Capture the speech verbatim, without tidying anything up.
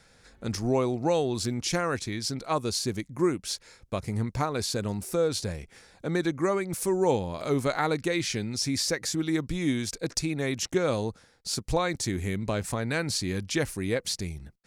and royal roles in charities and other civic groups, Buckingham Palace said on Thursday, amid a growing furore over allegations he sexually abused a teenage girl supplied to him by financier Jeffrey Epstein.